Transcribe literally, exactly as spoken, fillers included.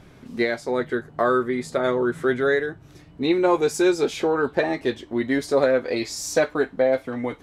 gas electric R V style refrigerator. And even though this is a shorter package, we do still have a separate bathroom with